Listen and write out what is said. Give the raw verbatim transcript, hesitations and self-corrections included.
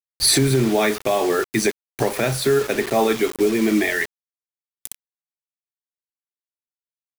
Susan Wise Bauer is a professor at the College of William and Mary.